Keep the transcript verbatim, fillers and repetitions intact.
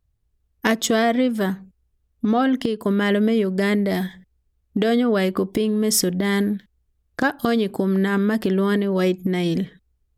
Achua river mol ki i kumalo me Uganda donyo wa i kupiny me Sudan ka onyo i kom nam ma kilwongo ni White Nile.